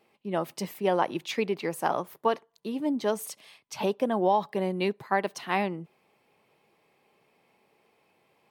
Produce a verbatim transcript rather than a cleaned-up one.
you know, to feel that you've treated yourself, but even just taking a walk in a new part of town.